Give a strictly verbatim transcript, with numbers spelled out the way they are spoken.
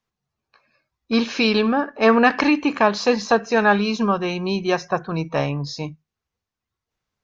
Il film è una critica al sensazionalismo dei media statunitensi.